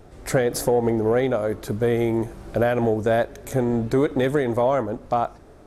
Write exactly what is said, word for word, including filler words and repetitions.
Transforming the merino to being an animal that can do it in every environment, but